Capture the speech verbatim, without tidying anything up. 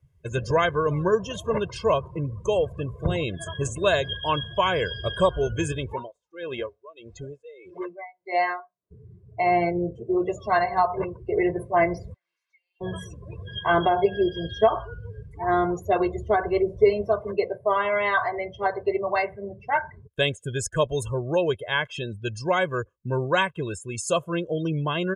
as the driver emerges from the truck engulfed in flames, his leg on fire. A couple visiting from Australia running to his aid. We ran down and we were just trying to help him get rid of the flames, um, but I think he was in shock. Um, so we just tried to get his jeans off and get the fire out, and then tried to get him away from the truck. Thanks to this couple's heroic actions, the driver miraculously suffering only minor